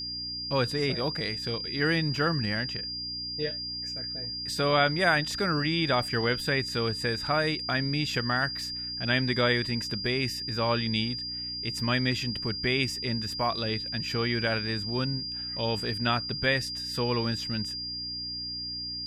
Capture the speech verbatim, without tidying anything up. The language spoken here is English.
Oh, it's eight. So, okay, so you're in Germany, aren't you? Yeah, exactly. So, um, yeah, I'm just going to read off your website. So it says, "Hi, I'm Misha Marks, and I'm the guy who thinks the bass is all you need. It's my mission to put bass in the spotlight and show you that it is one of, if not the best, solo instruments